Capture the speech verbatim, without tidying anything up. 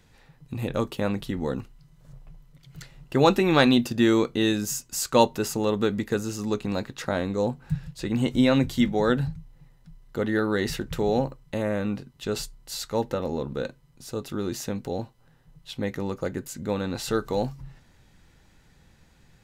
and hit OK on the keyboard. Okay, one thing you might need to do is sculpt this a little bit because this is looking like a triangle. So you can hit E on the keyboard, go to your eraser tool, and just sculpt that a little bit. So it's really simple. Just make it look like it's going in a circle.